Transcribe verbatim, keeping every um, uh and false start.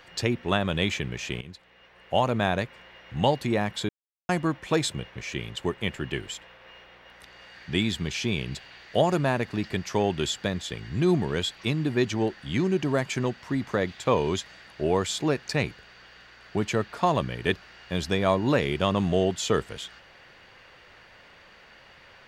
tape lamination machines, automatic, multi-axis fiber placement machines were introduced. These machines automatically controlled dispensing numerous individual unidirectional prepreg tows or slit tape, which are collimated as they are laid on a mold surface.